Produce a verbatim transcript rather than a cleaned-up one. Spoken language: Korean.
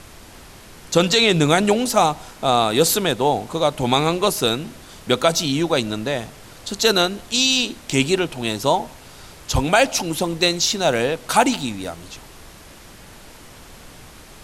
전쟁에 능한 용사였음에도 그가 도망한 것은 몇 가지 이유가 있는데, 첫째는 이 계기를 통해서 정말 충성된 신하를 가리기 위함이죠.